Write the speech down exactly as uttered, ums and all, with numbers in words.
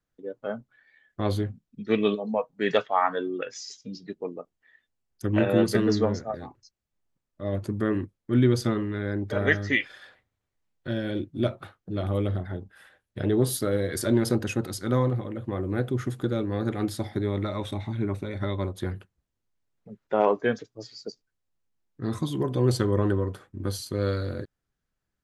فاهم؟ عظيم. دول اللي هم بيدافعوا عن السيستمز دي كلها. طب ممكن آه بالنسبه مثلا مثلا اه طب قول لي مثلا آه، انت الريد تيم. آه لا لا هقول لك على حاجه. يعني بص، آه اسالني مثلا انت شويه اسئله وانا هقول لك معلومات، وشوف كده المعلومات اللي عندي صح دي ولا لا، او صحح لي لو في اي حاجه غلط يعني. انت قلت لي انت في تخصص. انا خاص برضه، عامل سيبراني برضه، بس آه